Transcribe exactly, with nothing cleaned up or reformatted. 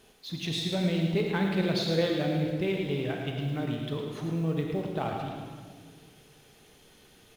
Successivamente anche la sorella Mirte e Lea ed il marito furono deportati.